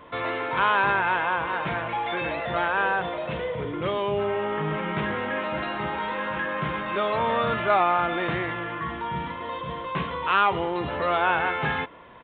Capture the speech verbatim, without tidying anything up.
I sit and cry, but no, no, darling, I won't cry.